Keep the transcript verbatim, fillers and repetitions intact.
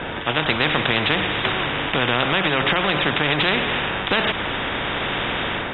I don't think they're from P N G, but uh, maybe they were travelling through P N G. That's